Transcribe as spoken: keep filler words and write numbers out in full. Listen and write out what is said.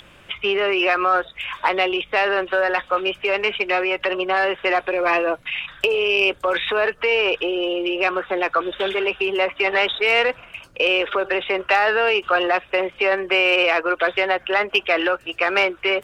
sido, digamos, analizado en todas las comisiones y no había terminado de ser aprobado. Eh, por suerte, eh, digamos, en la Comisión de Legislación ayer eh, fue presentado y con la abstención de Agrupación Atlántica, lógicamente,